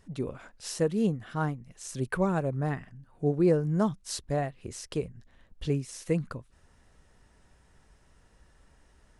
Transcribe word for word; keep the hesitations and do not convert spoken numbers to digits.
Your serene highness require a man who will not spare his skin. Please think of